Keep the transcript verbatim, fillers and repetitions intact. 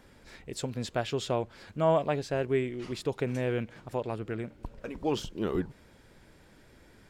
it's something special. So no, like I said, we we stuck in there, and I thought the lads were brilliant. And it was, you know,